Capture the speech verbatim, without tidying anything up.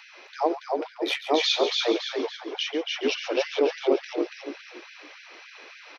Cal adicionar el servei d'informació que us ofereix el telèfon.